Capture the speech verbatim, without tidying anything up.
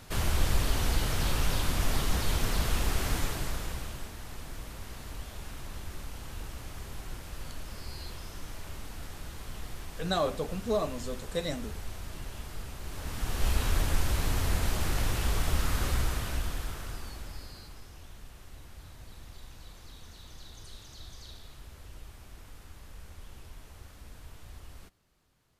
Não, eu tô com planos, eu tô querendo.